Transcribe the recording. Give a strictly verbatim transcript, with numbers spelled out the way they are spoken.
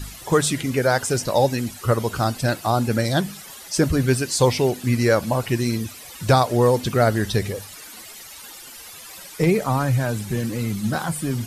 Of course, you can get access to all the incredible content on demand. Simply visit social media marketing dot world to grab your ticket. A I has been a massive